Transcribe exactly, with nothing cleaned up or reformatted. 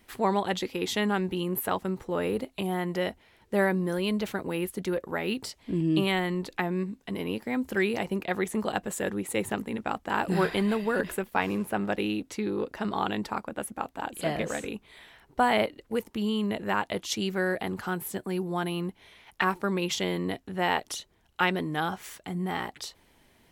formal education on being self-employed, and there are a million different ways to do it right. Mm-hmm. And I'm an Enneagram three. I think every single episode we say something about that. We're in the works of finding somebody to come on and talk with us about that. So yes. Get ready. But with being that achiever and constantly wanting affirmation that I'm enough and that